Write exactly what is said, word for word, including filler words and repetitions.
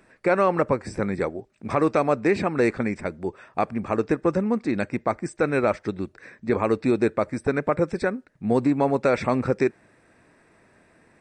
কেন আমরা পাকিস্তানে যাব? ভারত আমার দেশ, আমরা এখানেই থাকবো। আপনি ভারতের প্রধানমন্ত্রী নাকি পাকিস্তানের রাষ্ট্রদূত যে ভারতীয়দের পাকিস্তানে পাঠাতে চান? মোদি মমতা সংঘাতের